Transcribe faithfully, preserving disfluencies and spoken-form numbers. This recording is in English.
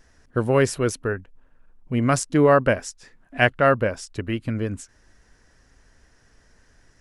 Her voice whispered, "We must do our best, act our best to be convincing."